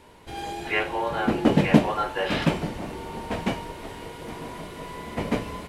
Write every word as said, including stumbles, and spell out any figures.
Vehicle on, vehicle on dead.